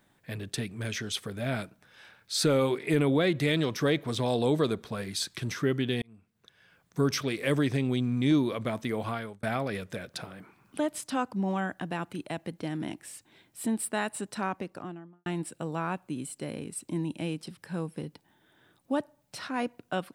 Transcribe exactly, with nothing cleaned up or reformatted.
and to take measures for that. So in a way, Daniel Drake was all over the place, contributing virtually everything we knew about the Ohio Valley at that time. Let's talk more about the epidemics, since that's a topic on our minds a lot these days in the age of COVID. What type of